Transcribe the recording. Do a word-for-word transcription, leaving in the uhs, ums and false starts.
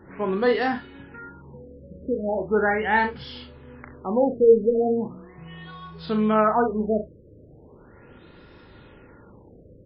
from the meter. Getting out a good eight amps. I'm also running some uh, opens up